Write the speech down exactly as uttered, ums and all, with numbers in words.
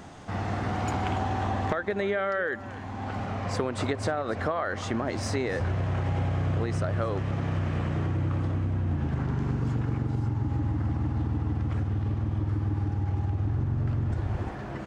Park in the yard. So when she gets out of the car, she might see it. At least I hope.